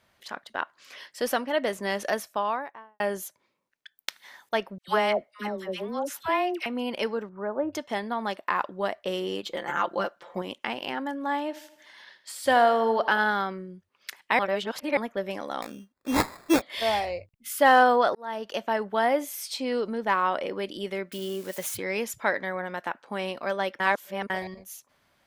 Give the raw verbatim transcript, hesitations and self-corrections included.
we've talked about. So some kind of business. As far as like what my living looks like, I mean, it would really depend on like at what age and at what point I am in life. So um I don't like living alone. Right. So like if I was to move out, it would either be with a serious partner when I'm at that point, or like my friends